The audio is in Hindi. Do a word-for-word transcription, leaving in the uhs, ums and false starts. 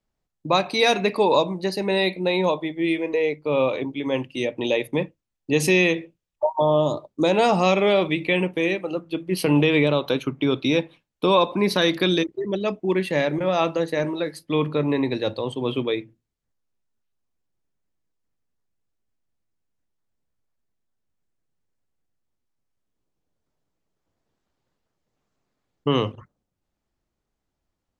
बाकी यार देखो, अब जैसे मैंने एक नई हॉबी भी मैंने एक इम्प्लीमेंट की है अपनी लाइफ में। जैसे अ, मैं ना हर वीकेंड पे, मतलब जब भी संडे वगैरह होता है, छुट्टी होती है, तो अपनी साइकिल लेके मतलब पूरे शहर में, मैं आधा शहर मतलब एक्सप्लोर करने निकल जाता हूँ सुबह सुबह ही। हम्म।